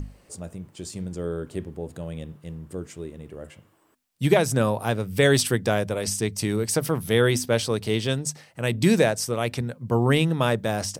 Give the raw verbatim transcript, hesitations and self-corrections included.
And I think just humans are capable of going in, in virtually any direction. You guys know I have a very strict diet that I stick to, except for very special occasions. And I do that so that I can bring my best